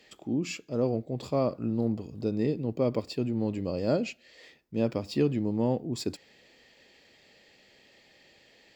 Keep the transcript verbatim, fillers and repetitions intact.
couche, alors on comptera le nombre d'années, non pas à partir du moment du mariage, mais à partir du moment où cette